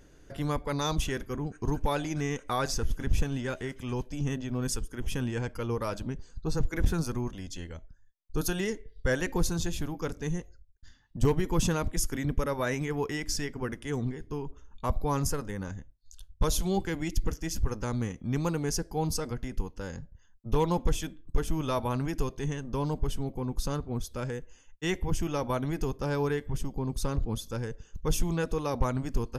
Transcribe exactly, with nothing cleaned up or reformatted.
कि मैं आपका नाम शेयर करूं, रूपाली ने आज सब्सक्रिप्शन लिया, एक लोती हैं जिन्होंने सब्सक्रिप्शन लिया है कल और आज में, तो सब्सक्रिप्शन ज़रूर लीजिएगा। तो चलिए पहले क्वेश्चन से शुरू करते हैं। जो भी क्वेश्चन आपकी स्क्रीन पर अब आएंगे वो एक से एक बढ़ के होंगे, तो आपको आंसर देना है। पशुओं के बीच प्रतिस्पर्धा में निम्न में से कौन सा घटित होता है? दोनों पशु पशु लाभान्वित होते हैं, दोनों पशुओं को नुकसान पहुंचता है, एक पशु लाभान्वित होता है और एक पशु को नुकसान पहुंचता है, पशु न तो लाभान्वित होता